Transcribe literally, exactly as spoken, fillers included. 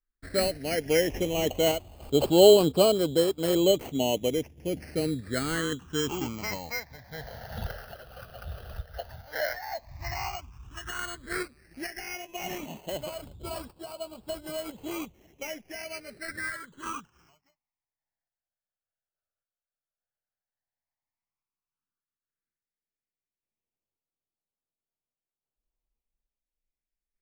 Felt vibration like that. This rolling thunder bait may look small, but it's put some giant fish in the boat. You got him, Pete! You got him, buddy! Nice, nice job on the figure eight, Pete! Nice job on the figure eight, Pete!